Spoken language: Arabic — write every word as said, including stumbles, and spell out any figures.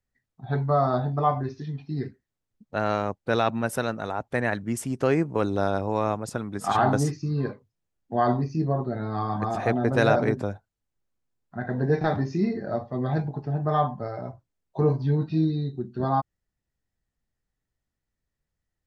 احب احب العب بلاي ستيشن كتير. آه بتلعب مثلا العاب تانية على البي سي طيب، ولا هو مثلا بلاي ستيشن على البي بس؟ سي، وعلى البي سي برضه يعني انا انا بتحب تلعب ايه بادئ. طيب؟ انا كان بدايتي على البي سي، فبحب كنت بحب العب كول اوف ديوتي، كنت بلعب